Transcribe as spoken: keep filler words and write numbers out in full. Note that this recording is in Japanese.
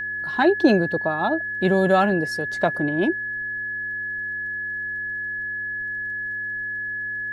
ハイキングとかいろいろあるんですよ、近くに。